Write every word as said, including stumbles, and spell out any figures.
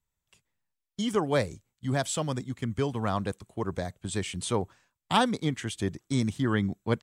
Either way, you have someone that you can build around at the quarterback position. So I'm interested in hearing what